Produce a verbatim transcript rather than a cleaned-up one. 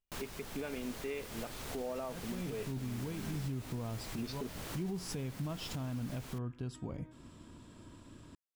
effettivamente la scuola o comunque it will be way easier for us. You will save much time and effort this way.